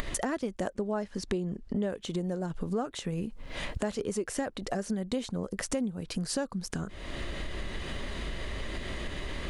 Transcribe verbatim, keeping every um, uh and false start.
It's added that the wife has been nurtured in the lap of luxury, that it is accepted as an additional extenuating circumstance.